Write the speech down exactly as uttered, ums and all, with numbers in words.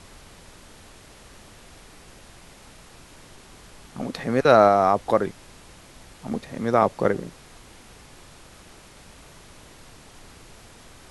محمود حميدة عبقري. محمود حميدة عبقري.